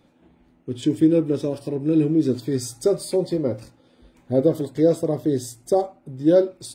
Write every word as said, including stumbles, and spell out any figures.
وتشوفينا البنات راه قربنا للهميزات، فيه ستة سنتيمتر، هذا في القياس راه فيه ستة ديال